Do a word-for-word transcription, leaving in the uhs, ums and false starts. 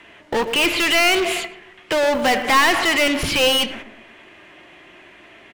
okay students, તો બધા students છે